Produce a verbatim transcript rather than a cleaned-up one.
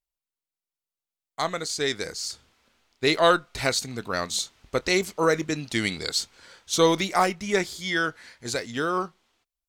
I'm going to say this. They are testing the grounds, but they've already been doing this. So the idea here is that you're